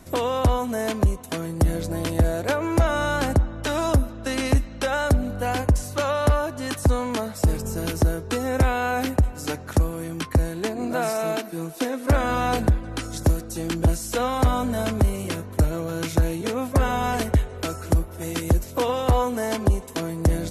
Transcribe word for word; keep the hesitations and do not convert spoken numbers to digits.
Волнами твой нежный аромат. Тут и там так сводит с ума. Сердце забирай, закроем календарь. Наступил февраль, жду тебя сонами. Я провожаю в май, вокруг веет волнами твой нежный